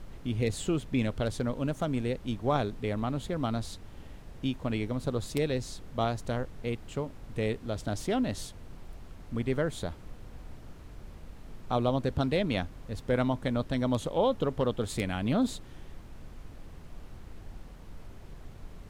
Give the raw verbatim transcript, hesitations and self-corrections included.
Y Jesús vino para hacernos una familia igual de hermanos y hermanas. Y cuando lleguemos a los cielos va a estar hecho de las naciones, muy diversa. Hablamos de pandemia. Esperamos que no tengamos otro por otros cien años.